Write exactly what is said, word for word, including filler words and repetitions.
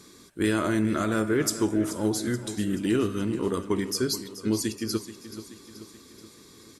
Wer einen Allerweltsberuf ausübt wie Lehrerin oder Polizist, muss sich diese